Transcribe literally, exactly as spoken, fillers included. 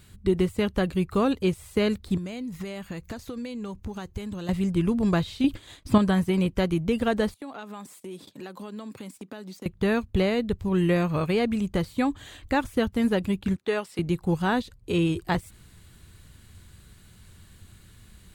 de desserte agricole et celles qui mènent vers Kasomeno pour atteindre la ville de Lubumbashi sont dans un état de dégradation avancée. L'agronome principal du secteur plaide pour leur réhabilitation car certains agriculteurs se découragent et